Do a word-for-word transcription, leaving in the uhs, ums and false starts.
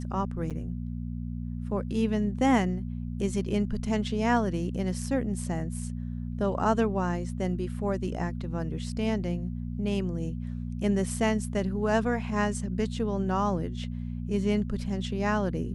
operating. For even then is it in potentiality in a certain sense, though otherwise than before the act of understanding, namely, in the sense that whoever has habitual knowledge is in potentiality,